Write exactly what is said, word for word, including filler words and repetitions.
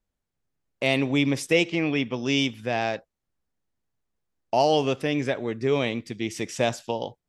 And we mistakenly believe that all of the things that we're doing to be successful